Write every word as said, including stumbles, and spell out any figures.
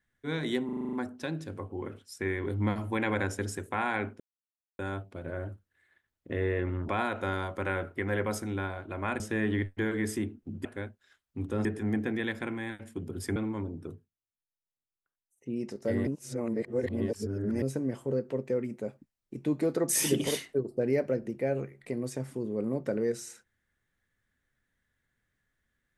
y es más chancha para jugar. Se, es más buena para hacerse faltas, para eh, pata, para que no le pasen la, la marca. Yo creo que sí. Entonces también tendría a alejarme del fútbol, siendo en un momento. Sí, Eh, totalmente. Son mejores eh, recomendaciones. Es el mejor deporte ahorita. ¿Y tú qué otro sí. deporte te gustaría practicar que no sea fútbol, ¿no? Tal vez.